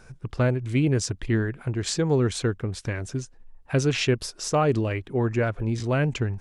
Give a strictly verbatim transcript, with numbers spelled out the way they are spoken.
the planet Venus appeared under similar circumstances as a ship's sidelight or Japanese lantern.